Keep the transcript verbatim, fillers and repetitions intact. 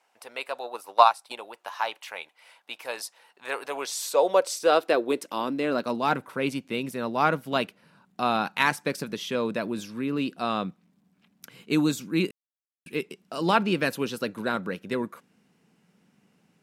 to make up what was lost, you know, with the hype train, because there there was so much stuff that went on there, like a lot of crazy things and a lot of like uh, aspects of the show that was really, um, it was re- it, a lot of the events was just like groundbreaking. They were